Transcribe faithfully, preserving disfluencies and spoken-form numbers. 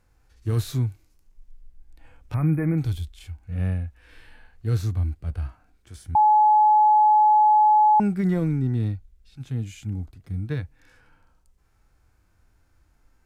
여수. 밤 되면 더 좋죠. 예. 여수 밤바다 좋습니다. 황근영님의 신청해 주신 곡도 있겠는데